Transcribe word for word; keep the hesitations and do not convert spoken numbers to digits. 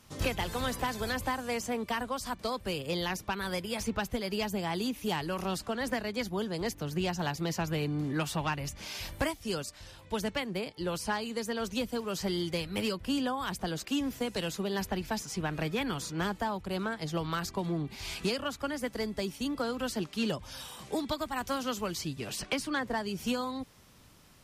¿Qué tal? ¿Cómo estás? Buenas tardes. Encargos a tope en las panaderías y pastelerías de Galicia. Los roscones de Reyes vuelven estos días a las mesas de los hogares. ¿Precios? Pues depende. Los hay desde los diez euros el de medio kilo hasta los quince, pero suben las tarifas si van rellenos. Nata o crema es lo más común. Y hay roscones de treinta y cinco euros el kilo. Un poco para todos los bolsillos. Es una tradición